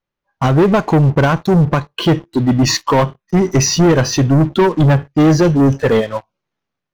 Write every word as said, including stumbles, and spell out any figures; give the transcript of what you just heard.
Aveva comprato un pacchetto di biscotti e si era seduto in attesa del treno.